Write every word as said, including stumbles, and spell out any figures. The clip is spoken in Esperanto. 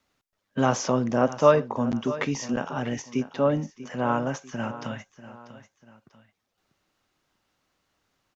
La soldatoj kondukis la arestitojn tra la stratoj.